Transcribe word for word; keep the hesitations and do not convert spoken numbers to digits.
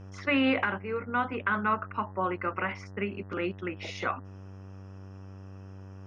Tri ar ddiwrnod i annog pobl i gofrestru i bleidleisio.